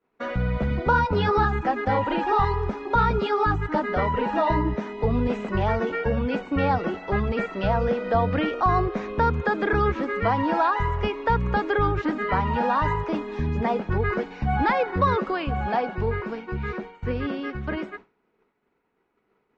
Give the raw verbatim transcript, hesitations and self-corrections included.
Банни Ласка, добрый клоун, Банни Ласка, добрый клоун. Умный, смелый, умный, смелый, умный, смелый, добрый он. Тот, кто дружит с Банни Лаской, тот, кто дружит с Банни Лаской, знает буквы, знает буквы, знает буквы, цифры.